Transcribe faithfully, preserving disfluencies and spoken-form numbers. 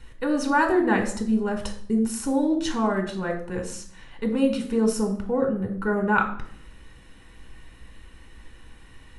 It was rather nice to be left in sole charge like this. It made you feel so important and grown up.